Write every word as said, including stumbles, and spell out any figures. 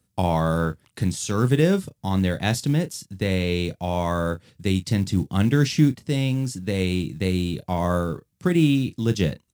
are conservative on their estimates. They are they tend to undershoot things. They they are pretty legit.